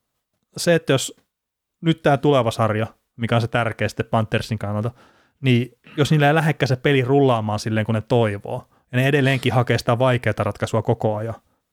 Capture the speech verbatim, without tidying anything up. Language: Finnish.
se, että jos nyt tämä tuleva sarja, mikä on se tärkeä sitten Panthersin kannalta, niin jos niillä ei lähdekään se peli rullaamaan silleen, kun ne toivoo, ja ne edelleenkin hakee sitä vaikeaa ratkaisua koko ajan,